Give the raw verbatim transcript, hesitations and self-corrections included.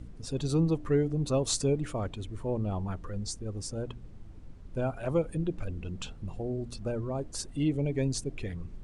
The citizens have proved themselves sturdy fighters before now, my prince, the other said. They are ever independent and hold to their rights even against the king.